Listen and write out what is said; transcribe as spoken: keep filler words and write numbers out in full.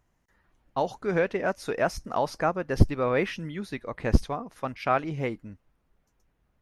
Auch gehörte er zur ersten Ausgabe des Liberation Music Orchestra von Charlie Haden.